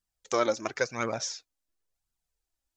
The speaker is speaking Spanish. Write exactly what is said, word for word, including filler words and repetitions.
todas las marcas nuevas.